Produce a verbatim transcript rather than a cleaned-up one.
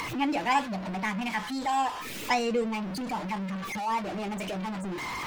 งั้นเดี๋ยวก็เดี๋ยวผมไปตามให้นะครับพี่ก็ไปดูงานของพี่ก่อนกันครับเพราะว่าเดี๋ยวเนี่ยมันจะเกินห้านาที